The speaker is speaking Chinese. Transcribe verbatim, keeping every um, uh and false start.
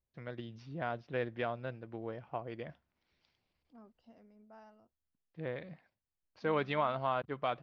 什么里脊啊之类的比较嫩的部位好一点。OK，明白了。对，所以我今晚的话就把